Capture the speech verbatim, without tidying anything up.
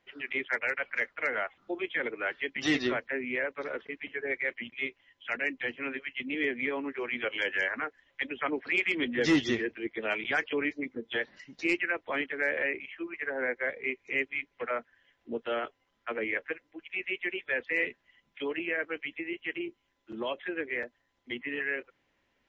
ਜਿਹੜੀ ਸਾਡਾ ਜਿਹੜਾ ਕਰੈਕਟਰ ਹੈਗਾ ਉਹ ਵੀ ਝਲਕਦਾ। ਜੇ ਬਿਜਲੀ ਘੱਟ ਹੈਗੀ ਹੈ ਪਰ ਅਸੀਂ ਵੀ ਜਿਹੜੇ ਹੈਗੇ ਬਿਜਲੀ ਸਾਡਾ ਇੰਟੈਂਸ਼ਨ ਹੁੰਦੀ ਵੀ ਜਿੰਨੀ ਵੀ ਹੈਗੀ ਹੈ ਉਹਨੂੰ ਚੋਰੀ ਕਰ ਲਿਆ ਜਾਏ ਹਨਾ, ਇਹਨੂੰ ਸਾਨੂੰ ਫ੍ਰੀ ਨਹੀਂ ਮਿਲ ਜਾਏ ਕਿਸੇ ਤਰੀਕੇ ਨਾਲ ਜਾਂ ਚੋਰੀ ਨਹੀਂ ਮਿਲ ਜਾਏ। ਇਹ ਜਿਹੜਾ ਪੁਆਇੰਟ ਹੈਗਾ ਇਹ ਇਸ਼ੂ ਵੀ ਜਿਹੜਾ ਹੈਗਾ ਇਹ ਵੀ ਬੜਾ ਮੁੱਦਾ ਹੈਗਾ ਹੀ ਆ। ਫਿਰ ਬਿਜਲੀ ਦੀ ਜਿਹੜੀ ਵੈਸੇ ਚੋਰੀ ਹੈ, ਫਿਰ ਬਿਜਲੀ ਦੀ ਜਿਹੜੀ ਲੌਸਿਸ ਹੈਗੇ ਆ, ਬਿਜਲੀ ਦੇ ਜਿਹੜੇ